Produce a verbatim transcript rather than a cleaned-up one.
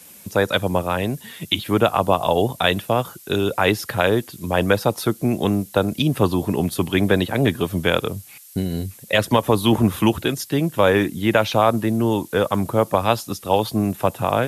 da jetzt einfach mal rein. Ich würde aber auch einfach äh, eiskalt mein Messer zücken und dann ihn versuchen umzubringen, wenn ich angegriffen werde. Mhm. Erstmal versuchen Fluchtinstinkt, weil jeder Schaden, den du äh, am Körper hast, ist draußen fatal.